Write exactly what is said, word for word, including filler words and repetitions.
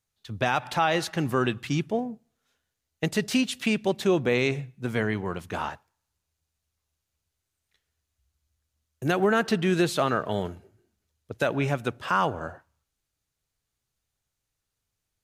to baptize converted people, and to teach people to obey the very word of God. And that we're not to do this on our own, but that we have the power